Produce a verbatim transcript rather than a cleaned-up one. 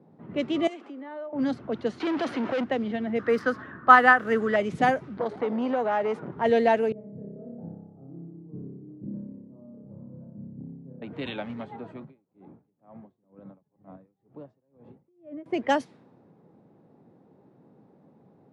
que tiene destinado unos ochocientos cincuenta millones de pesos para regularizar doce mil hogares a lo largo y reitere la misma situación que, que estábamos inaugurando la jornada. ¿Se puede hacer algo allí? Sí, en este caso